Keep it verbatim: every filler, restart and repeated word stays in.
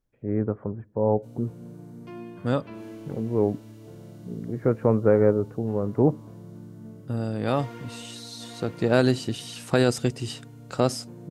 okay, davon sich behaupten. Ja. Also, ich würde schon sehr gerne tun wollen, du? Äh, ja, ich sag dir ehrlich, ich feier's richtig krass.